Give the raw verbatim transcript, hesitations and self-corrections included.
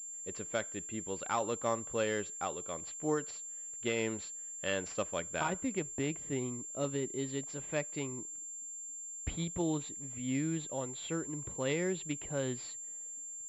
It's affected people's outlook on players, outlook on sports, games, and stuff like that. I think a big thing of it is it's affecting people's views on certain players because